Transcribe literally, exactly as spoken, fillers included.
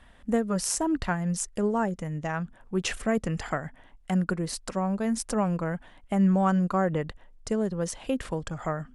There was sometimes a light in them which frightened her, and grew stronger and stronger and more unguarded, till it was hateful to her.